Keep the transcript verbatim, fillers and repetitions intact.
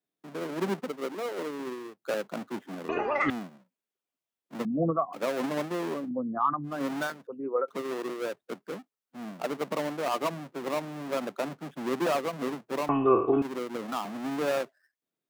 இந்த உறுதிப்படுத்துறதுல ஒரு கன்ஃபியூஷன் இருக்கு. இந்த மூணு தான். அதாவது ஒண்ணு வந்து ஞானம்னா என்னன்னு சொல்லி வளர்க்கறது ஒரு ஆஸ்பெக்ட். அதுக்கப்புறம் வந்து அகம் புறம் அந்த கன்ஃபியூஷன், எது அகம் எது புறம் புரிஞ்சுக்கிறதுல. நீங்க